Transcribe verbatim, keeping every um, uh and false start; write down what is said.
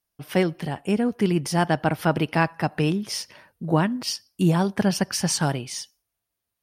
El feltre era utilitzada per fabricar capells, guants i altres accessoris.